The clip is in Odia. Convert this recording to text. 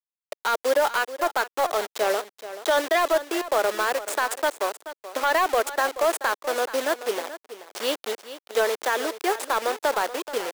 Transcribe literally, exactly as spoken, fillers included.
ଆବୁର ଆଖପାଖ ଅଞ୍ଚଳ ଚନ୍ଦ୍ରାବତୀ ପରମାର ଶାସକ ଧରା ବର୍ଷାଙ୍କ ଶାସନାଧୀନ ଥିଲା, ଯିଏକି ଜଣେ ଚାଲୁକ୍ୟ ସାମନ୍ତବାଦୀ ଥିଲେ।